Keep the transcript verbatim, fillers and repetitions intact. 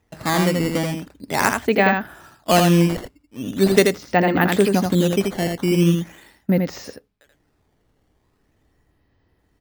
Ende der achtziger. Und es wird dann im Anschluss noch die Möglichkeit geben, mit